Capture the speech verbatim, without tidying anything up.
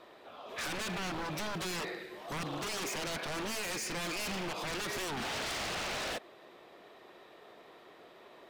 همه با وجود قده سرطانی اسرائیل مخالفیم.